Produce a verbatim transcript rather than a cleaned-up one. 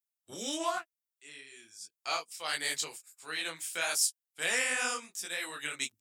What is up, Financial Freedom Fest fam? Today we're going to be